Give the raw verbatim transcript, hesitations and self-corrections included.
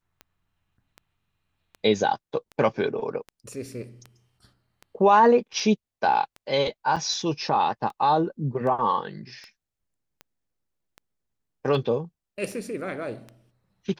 Esatto, proprio loro. Sì, sì. Quale città è associata al grunge? Pronto? Eh sì, sì, vai, vai.